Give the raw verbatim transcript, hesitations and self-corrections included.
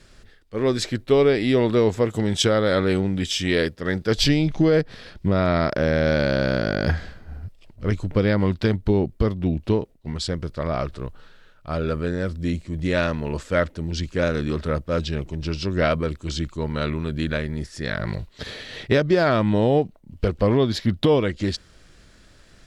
Parola di scrittore, io lo devo far cominciare alle undici e trentacinque, ma eh, recuperiamo il tempo perduto, come sempre tra l'altro. Al venerdì chiudiamo l'offerta musicale di Oltre la Pagina con Giorgio Gaber, così come a lunedì la iniziamo. E abbiamo, per parola di scrittore, che